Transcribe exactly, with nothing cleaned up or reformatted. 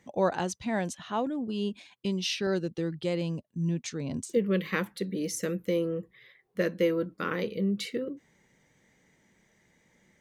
Or as parents, how do we ensure that they're getting nutrients? It would have to be something that they would buy into.